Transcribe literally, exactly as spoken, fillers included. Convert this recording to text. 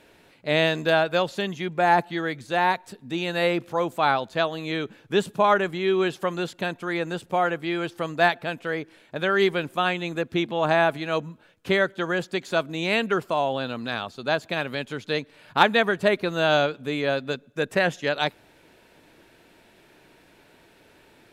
And uh, they'll send you back your exact D N A profile telling you this part of you is from this country and this part of you is from that country. And they're even finding that people have, you know, characteristics of Neanderthal in them now. So that's kind of interesting. I've never taken the, the, uh, the, the test yet. I